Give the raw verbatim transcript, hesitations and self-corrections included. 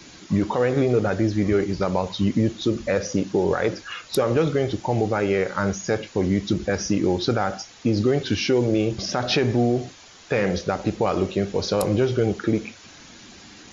you currently know that this video is about YouTube S E O, right? So I'm just going to come over here and search for YouTube S E O so that it's going to show me searchable terms that people are looking for. So I'm just going to click